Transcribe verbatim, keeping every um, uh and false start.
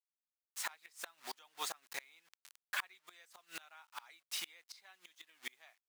사실상 무정부 상태인 카리브해 섬나라 아이티의 치안 유지를 위해